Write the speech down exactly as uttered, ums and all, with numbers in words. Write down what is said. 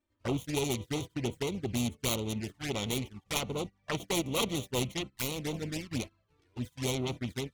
O C O exists to defend the beef cattle industry in our nation's capital, our state legislature, and in the media. O C O represents